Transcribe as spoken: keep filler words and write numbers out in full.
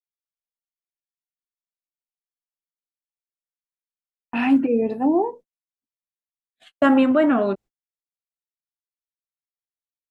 Ay, ¿de verdad? También, bueno,